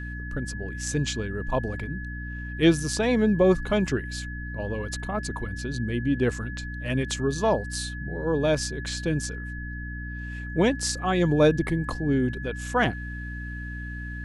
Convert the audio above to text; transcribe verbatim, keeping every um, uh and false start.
the principle essentially Republican, is the same in both countries, although its consequences may be different and its results more or less extensive. Whence I am led to conclude that France